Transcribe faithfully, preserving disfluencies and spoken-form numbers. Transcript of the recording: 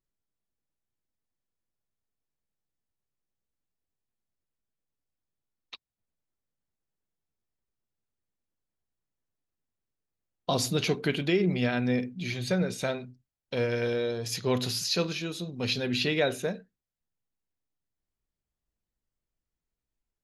Aslında çok kötü değil mi? Yani düşünsene sen eee, sigortasız çalışıyorsun. Başına bir şey gelse